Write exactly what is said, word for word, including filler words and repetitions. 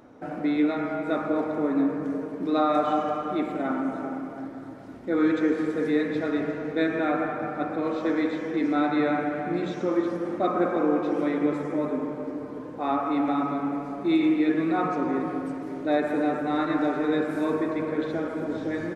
Bila za pokojne Blaž i Franka. Evo jučer su se vjenčali Bernard Atošević i Marija Mišković, pa preporučimo i Gospodu. A imamo i jednu napovjed, daje se na znanje da žele sklopiti kršćansku ženu